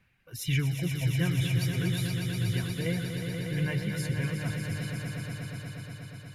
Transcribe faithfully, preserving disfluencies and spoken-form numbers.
Si je vous comprends bien, monsieur Cyrus, dit Carter, le navire serait mal parti.